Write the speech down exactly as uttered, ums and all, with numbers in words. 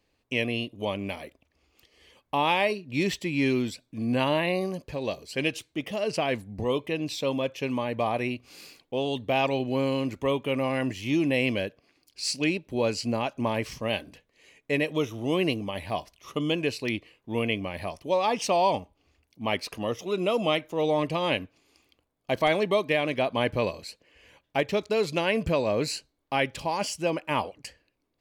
any one night. I used to use nine pillows, and it's because I've broken so much in my body, old battle wounds, broken arms, you name it. Sleep was not my friend, and it was ruining my health, tremendously ruining my health. Well, I saw Mike's commercial, didn't know Mike for a long time. I finally broke down and got my pillows. I took those nine pillows, I tossed them out,